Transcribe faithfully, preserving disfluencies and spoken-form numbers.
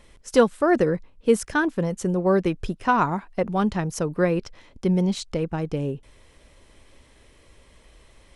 Still further, his confidence in the worthy Picard, at one time so great, diminished day by day.